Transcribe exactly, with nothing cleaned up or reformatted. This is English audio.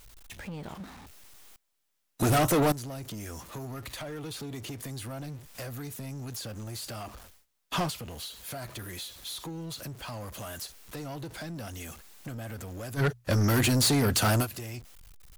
bring it on. Without the ones like you, who work tirelessly to keep things running, everything would suddenly stop. Hospitals, factories, schools, and power plants, they all depend on you. No matter the weather, emergency, or time of day,